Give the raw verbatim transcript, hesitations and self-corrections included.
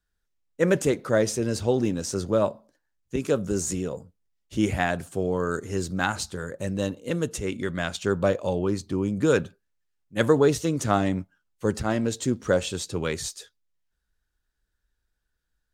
Imitate Christ in his holiness as well. Think of the zeal he had for his master, and then imitate your master by always doing good, never wasting time, for time is too precious to waste.